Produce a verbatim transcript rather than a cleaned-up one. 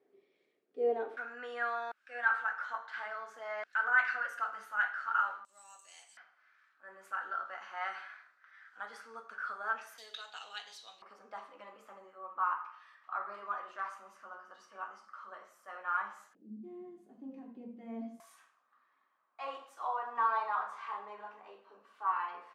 Going out for a meal, going out for like cocktails here. I like how it's got this like cut out bra bit and then this like little bit here. And I just love the colour. I'm so glad that I like this one because I'm definitely going to be sending the other one back. But I really wanted a dress in this colour because I just feel like this colour is so nice. Yes, I think I'd give this eight or a nine out of ten, maybe like an eight point five.